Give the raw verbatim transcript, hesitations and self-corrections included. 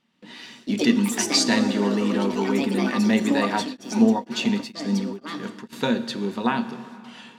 you didn't extend your lead over Wigan, and maybe they had more opportunities than you would have preferred to have allowed them.